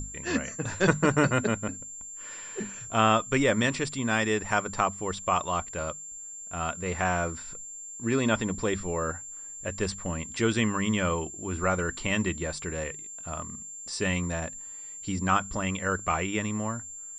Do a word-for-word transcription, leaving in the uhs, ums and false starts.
right. uh, but yeah, Manchester United have a top four spot locked up. Uh, they have really nothing to play for at this point. Jose Mourinho was rather candid yesterday, um, saying that he's not playing Eric Bailly anymore,